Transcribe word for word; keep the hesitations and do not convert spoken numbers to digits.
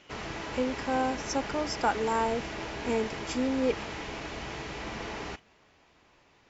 Anchor, Circles dot Life and Gmeet.